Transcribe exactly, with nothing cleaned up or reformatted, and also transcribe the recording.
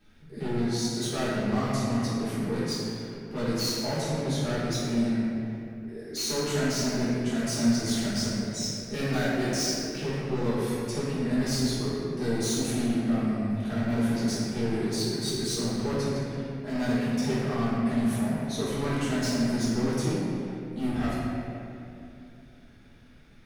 is described in lots and lots of different ways, but it's ultimately described as being so transcendent, it transcends its transcendence, in that it's capable of taking, and this is what the Sufi um, kind of metaphysics and theory is, is, is so important, and that it can take on any form. So if you want to transcend visibility, you have